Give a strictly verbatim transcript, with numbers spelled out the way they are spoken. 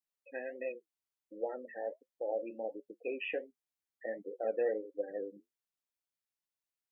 expanding. One has body modification, and the other is wearing